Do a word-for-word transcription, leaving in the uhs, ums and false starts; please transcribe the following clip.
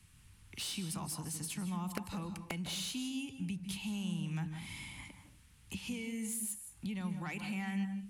she was also the sister-in-law of the Pope, and she became his, you know, right hand